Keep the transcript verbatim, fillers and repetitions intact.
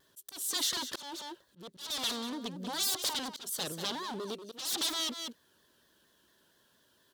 शुल्कं विपणनं विज्ञापनं च सर्वं मिलित्वा भवेत्।